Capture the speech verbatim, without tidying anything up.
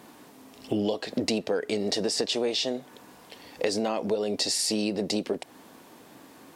look deeper into the situation, is not willing to see the deeper